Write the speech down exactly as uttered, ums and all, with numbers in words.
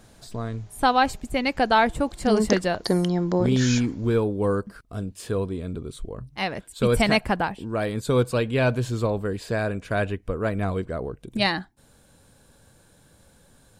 Savaş bitene kadar çok çalışacağız. We will work until the end of this war. Evet, so bitene it's, kadar. Right, and so it's like, yeah, this is all very sad and tragic, but right now we've got work to do. Yeah.